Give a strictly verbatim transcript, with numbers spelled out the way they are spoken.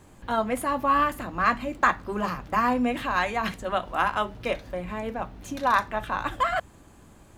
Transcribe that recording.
เอ่อ ไม่ทราบว่าสามารถให้ตัดกุหลาบได้ไหมคะ? อยากจะแบบว่าเอาเก็บไปให้แบบที่รักอะค่ะ